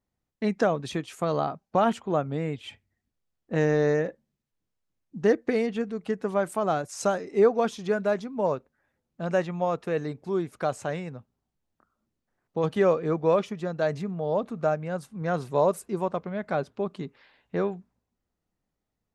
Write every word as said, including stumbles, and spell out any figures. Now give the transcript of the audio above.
Então, deixa eu te falar, particularmente, é, depende do que tu vai falar. Sa- Eu gosto de andar de moto. Andar de moto, ele inclui ficar saindo? Porque ó, eu gosto de andar de moto, dar minhas, minhas voltas e voltar para minha casa. Por quê? Eu